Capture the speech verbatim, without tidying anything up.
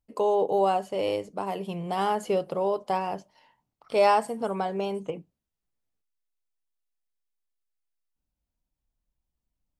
o, o haces, vas al gimnasio, trotas, ¿qué haces normalmente?